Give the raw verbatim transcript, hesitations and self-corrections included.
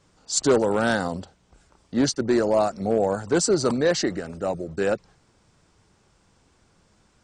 still around. Used to be a lot more. This is a Michigan double bit.